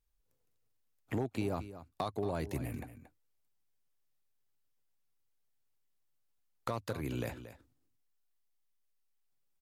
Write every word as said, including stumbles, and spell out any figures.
Lukija Aku Laitinen. Katrille.